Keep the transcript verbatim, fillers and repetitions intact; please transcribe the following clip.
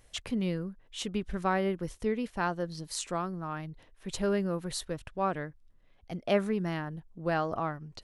Each canoe should be provided with thirty fathoms of strong line for towing over swift water, and every man well armed.